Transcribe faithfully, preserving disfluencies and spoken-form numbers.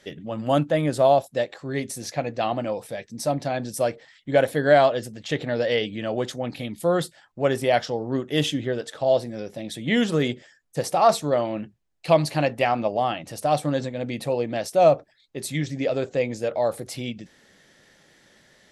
when one thing is off, that creates this kind of domino effect. And sometimes it's like, you got to figure out, is it the chicken or the egg? You know, which one came first? What is the actual root issue here that's causing the other thing? So usually testosterone comes kind of down the line. Testosterone isn't going to be totally messed up. It's usually the other things that are fatigued,